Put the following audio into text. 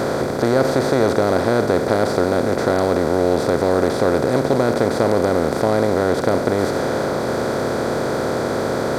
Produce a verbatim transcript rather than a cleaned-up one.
The F C C has gone ahead. They passed their net neutrality rules. They've already started implementing some of them and fining various companies.